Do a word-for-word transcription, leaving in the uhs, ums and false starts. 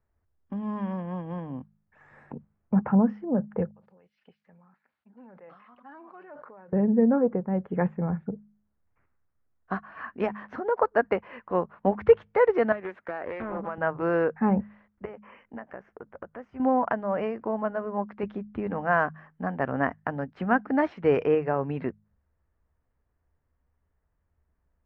うんうんうんうん。まあ、楽しむっていうことを意識してます。なので、単語力は全然伸びてない気がします。あ、いや、そんなことだって、こう、目的ってあるじゃないですか、英語を学ぶ。はい。で、なんか、そ私も、あの、英語を学ぶ目的っていうのが、なんだろうな、あの、字幕なしで映画を見る。